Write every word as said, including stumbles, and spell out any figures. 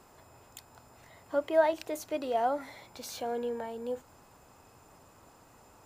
Hope you liked this video, just showing you my new